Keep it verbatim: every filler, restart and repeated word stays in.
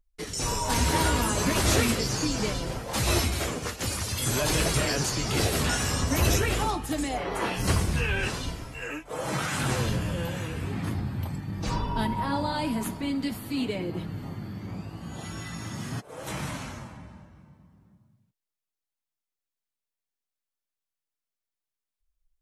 Let the dance begin. Retreat ultimate. An ally has been defeated.